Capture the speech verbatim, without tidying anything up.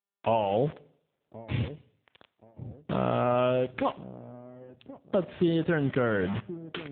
all. Uh, go. Let's see, turn card.